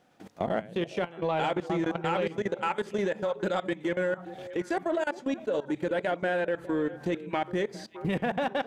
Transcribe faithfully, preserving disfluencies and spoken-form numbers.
All right. Just shining light. Obviously, the, obviously, the, obviously, the help that I've been giving her, except for last week though, because I got mad at her for taking my picks.